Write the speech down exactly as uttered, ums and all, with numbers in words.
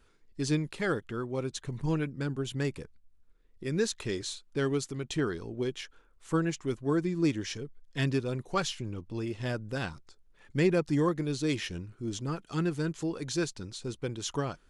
is in character what its component members make it. In this case, there was the material which, furnished with worthy leadership, and it unquestionably had that, made up the organization whose not uneventful existence has been described.